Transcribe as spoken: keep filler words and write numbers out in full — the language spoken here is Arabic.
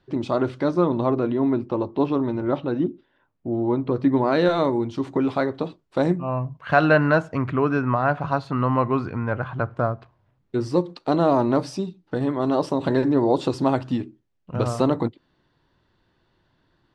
مش عارف كذا، والنهارده اليوم ال تلتاشر من الرحله دي، وانتوا هتيجوا معايا ونشوف كل حاجه بتحصل، فاهم؟ اه، خلى الناس انكلودed معاه فحسوا ان هم جزء من الرحلة بتاعته. بالظبط. انا عن نفسي فاهم، انا اصلا الحاجات دي ما بقعدش اسمعها كتير، بس اه. انا كنت